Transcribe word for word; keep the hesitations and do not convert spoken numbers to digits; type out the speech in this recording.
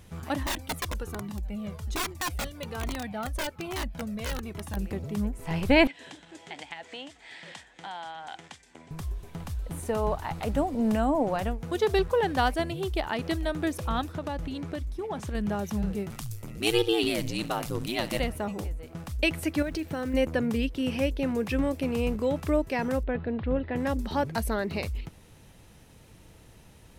और हर किसी को पसंद होते हैं। जब उनकी फिल्म में गाने और डांस आते हैं तो मैं उन्हें पसंद करती हूँ। Excited and happy. Uh, so I, I don't know. I don't. मुझे बिल्कुल अंदाज़ा नहीं कि आइटम नंबर्स आम ख़वातीन पर क्यों असरअंदाज होंगे। मेरे लिए ये अजीब बात होगी अगर ऐसा हो। एक सिक्योरिटी फर्म ने तंबीह की है कि मुजरिमों के लिए गोप्रो कैमरों पर कंट्रोल करना बहुत आसान है।